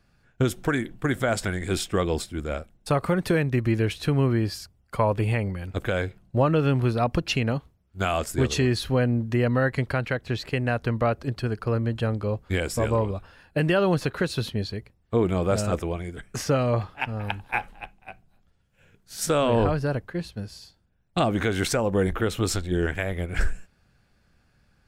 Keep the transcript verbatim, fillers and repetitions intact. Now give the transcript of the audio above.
it was pretty pretty fascinating, his struggles through that. So according to N D B, there's two movies called The Hangman. Okay. One of them was Al Pacino. No, it's the Which other is one. When the American contractors kidnapped and brought into the Colombian jungle. Yes, yeah, blah, blah, blah. And the other one's the Christmas music. Oh, no, that's uh, not the one either. So, um, so wait, how is that a Christmas? Oh, because you're celebrating Christmas and you're hanging.